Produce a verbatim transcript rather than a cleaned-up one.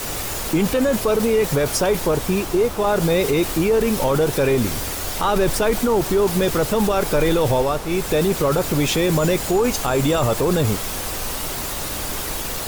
Internet પરની એક website પરથી એકવાર મેં એક ઇયરિંગ ઓર્ડર કરેલી. આ વેબસાઇટનો ઉપયોગ મેં પ્રથમવાર કરેલો હોવાથી તેની પ્રોડક્ટ વિશે મને કોઈ જ આઈડિયા હતો નહીં.